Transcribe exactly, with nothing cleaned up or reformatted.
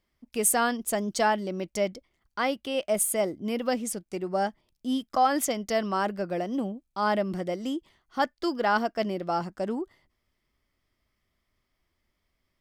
Kisan Sanchar limited IKSL ನಿರ್ವಹಿಸುತ್ತಿರುವ ಈ call centre ಮಾರ್ಗಗಳನ್ನು ಆರಂಭದಲ್ಲಿ ಹತ್ತು ಗ್ರಾಹಕ ನಿರ್ವಾಹಕರು